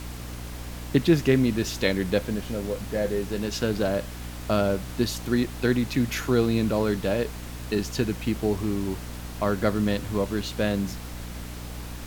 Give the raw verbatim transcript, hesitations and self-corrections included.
it just gave me this standard definition of what debt is, and it says that uh, this three, thirty-two trillion dollars debt is to the people who, our government, whoever spends